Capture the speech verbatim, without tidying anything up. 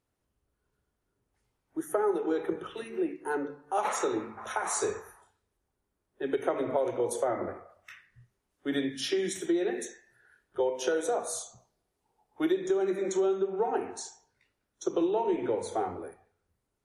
We found that we're completely and utterly passive in becoming part of God's family. We didn't choose to be in it. God chose us. We didn't do anything to earn the right to belong in God's family.